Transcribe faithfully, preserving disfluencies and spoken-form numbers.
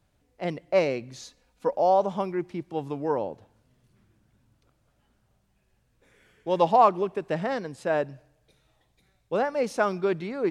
and eggs for all the hungry people of the world. Well, the hog looked at the hen and said, well, that may sound good to you.